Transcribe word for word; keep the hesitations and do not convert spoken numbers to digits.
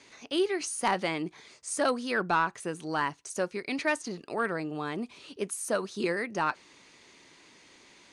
Eight or seven Sew Here boxes left. So if you're interested in ordering one, it's sew here dot com.